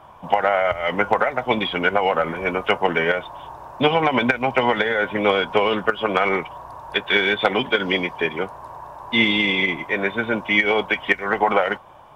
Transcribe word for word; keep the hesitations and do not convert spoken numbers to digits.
para mejorar las condiciones laborales de nuestros colegas, no solamente de nuestros colegas, sino de todo el personal este, de salud del Ministerio. Y en ese sentido te quiero recordar